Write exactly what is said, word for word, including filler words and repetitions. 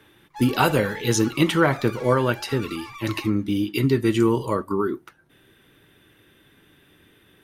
The other is an interactive oral activity and can be individual or group.